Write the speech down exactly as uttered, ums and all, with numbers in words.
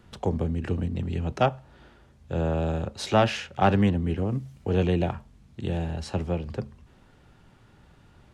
ትቆም በሚል ዶሜን ኔም እየመጣ ስላሽ አድሚን የሚለውን ወደ ሌላ የሰርቨር እንትን